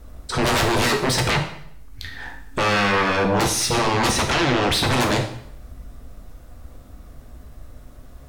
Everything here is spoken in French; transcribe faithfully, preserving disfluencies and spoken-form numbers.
Parce qu'on va revenir, on ne sait pas. Euh, mais si on ne le sait pas, on ne le saura jamais.